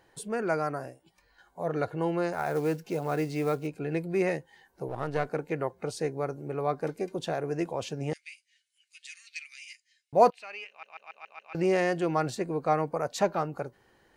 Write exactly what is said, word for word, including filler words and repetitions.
उसमें लगाना है। और लखनऊ में आयुर्वेद की हमारी जीवा की क्लिनिक भी है, तो वहाँ जा करके डॉक्टर से एक बार मिलवा करके कुछ आयुर्वेदिक औषधियाँ भी उनको जरूर दिलवाइए। बहुत सारी औषधियाँ हैं जो मानसिक विकारों पर अच्छा काम करती हैं।